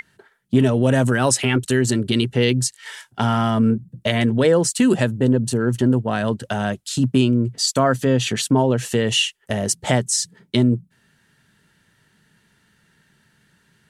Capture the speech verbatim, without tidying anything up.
you know, whatever else, hamsters and guinea pigs. Um, and whales, too, have been observed in the wild, uh, keeping starfish or smaller fish as pets in